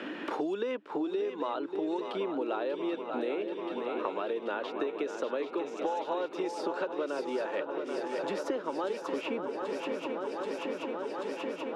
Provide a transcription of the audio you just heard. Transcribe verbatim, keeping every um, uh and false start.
फूले फूले मालपुओं की मुलायमियत ने हमारे नाश्ते के समय को बहुत ही सुखद बना दिया है, जिससे हमारी खुशी